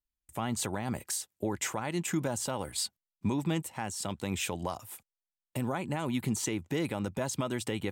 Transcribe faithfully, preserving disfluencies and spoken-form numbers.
fine ceramics, or tried and true bestsellers, Movement has something she'll love. And right now you can save big on the best Mother's Day gift